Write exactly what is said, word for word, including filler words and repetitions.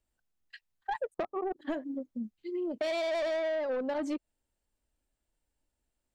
そうなんですね。ええ、同じ